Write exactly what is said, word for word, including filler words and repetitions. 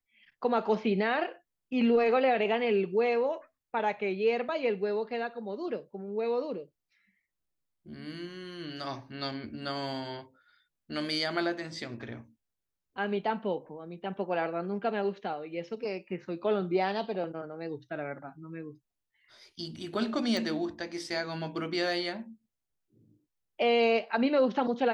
como a cocinar y luego le agregan el huevo para que hierva y el huevo queda como duro, como un huevo duro. Mm, no, no, no, no me llama la atención, creo. A mí tampoco, a mí tampoco, la verdad nunca me ha gustado. Y eso que, que soy colombiana, pero no, no me gusta, la verdad, no me gusta. ¿Y, y cuál comida te gusta que sea como propia de allá? Eh, a mí me gusta mucho la